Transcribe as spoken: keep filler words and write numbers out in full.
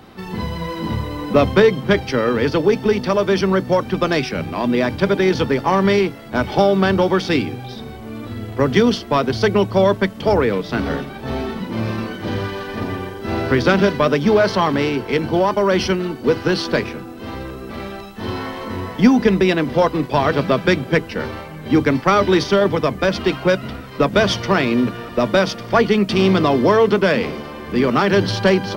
The Big Picture is a weekly television report to the nation on the activities of the Army at home and overseas. Produced by the Signal Corps Pictorial Center. Presented by the U S Army in cooperation with this station. You can be an important part of the big picture. You can proudly serve with the best equipped, the best trained, the best fighting team in the world today, the United States